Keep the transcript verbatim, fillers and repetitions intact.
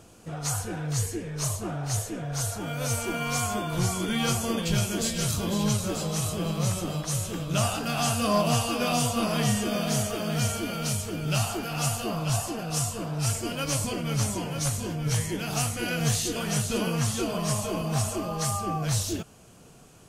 دوری ممکن است خودم لا لا لا لا لا لا بکن بگو بین همه اشتای دنیا